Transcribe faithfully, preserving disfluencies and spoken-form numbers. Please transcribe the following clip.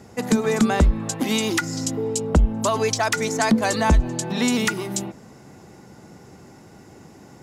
Take away my peace, but with a peace I cannot live.